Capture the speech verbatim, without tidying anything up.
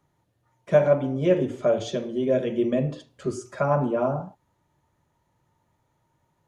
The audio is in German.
Carabinieri-Fallschirmjäger-Regiment Tuscania